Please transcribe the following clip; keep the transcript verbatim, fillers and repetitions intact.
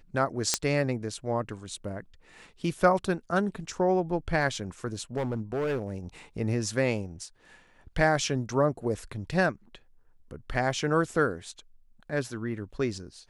notwithstanding this want of respect, he felt an uncontrollable passion for this woman boiling in his veins, passion drunk with contempt, but passion or thirst, as the reader pleases.